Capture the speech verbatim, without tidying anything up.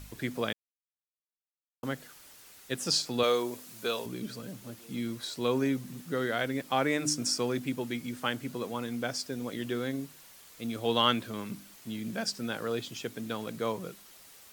people I know. It's a slow build usually. Like you slowly grow your audience, and slowly people be, you find people that want to invest in what you're doing, and you hold on to them. And you invest in that relationship and don't let go of it.